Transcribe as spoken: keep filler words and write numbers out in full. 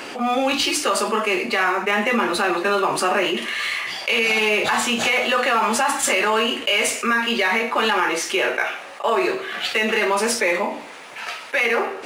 muy chistoso porque ya de antemano sabemos que nos vamos a reír. Eh, así que lo que vamos a hacer hoy es maquillaje con la mano izquierda. Obvio, tendremos espejo, pero